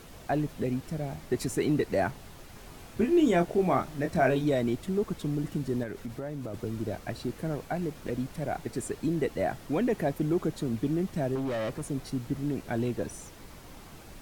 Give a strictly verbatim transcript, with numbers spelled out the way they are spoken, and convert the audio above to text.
alif ɗari tara da casa'in da ɗaya. Birnin ya koma na tarayya ne tun lokacin mulkin Janar Ibrahim Babangida a shekarar alif ɗari tara da casa'in da ɗaya, wanda kafin lokacin birnin tarayya ya kasance birnin a Lagos.